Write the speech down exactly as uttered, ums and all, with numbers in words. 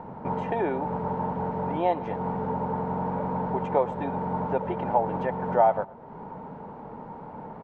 to the engine, which goes through the peak and hold injector driver.